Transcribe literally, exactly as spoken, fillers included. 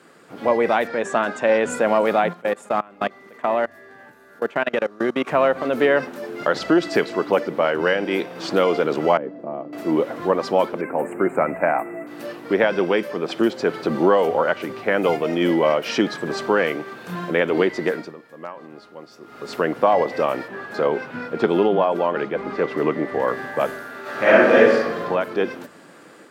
what we liked based on taste and what we liked based on like the color. We're trying to get a ruby color from the beer. Our spruce tips were collected by Randy Snows and his wife, uh, who run a small company called Spruce on Tap. We had to wait for the spruce tips to grow or actually candle the new uh, shoots for the spring, and they had to wait to get into the, the mountains once the, the spring thaw was done. So it took a little while longer to get the tips we were looking for, but hand taste, collect it,